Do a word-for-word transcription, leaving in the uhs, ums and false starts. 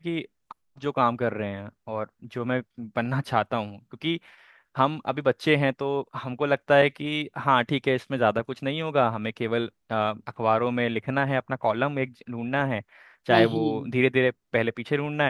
कि जो काम कर रहे हैं और जो मैं बनना चाहता हूँ, क्योंकि हम अभी बच्चे हैं तो हमको लगता है कि हाँ ठीक है, इसमें ज़्यादा कुछ नहीं होगा, हमें केवल अ, अखबारों में लिखना है, अपना कॉलम एक ढूंढना है, चाहे वो हम्म। धीरे धीरे पहले पीछे ढूंढना